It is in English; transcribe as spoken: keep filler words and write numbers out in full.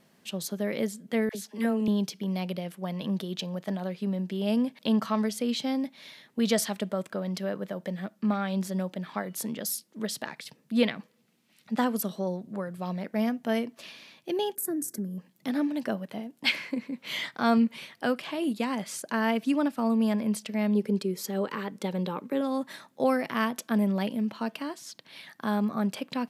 So there is there's no need to be negative when engaging with another human being in conversation. We just have to both go into it with open minds and open hearts and just respect, you know. That was a whole word vomit rant, but it made sense to me, and I'm going to go with it. um, okay, yes. Uh, if you want to follow me on Instagram, you can do so at devin dot riddle or at unenlightened podcast. Um, on TikTok,